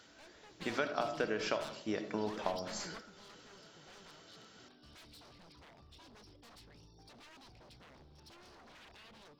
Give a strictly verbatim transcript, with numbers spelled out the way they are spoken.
Even after the shock, he had no pulse.